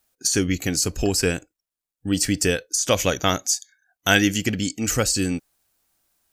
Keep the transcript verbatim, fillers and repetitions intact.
so we can support it, retweet it, stuff like that. And if you're going to be interested in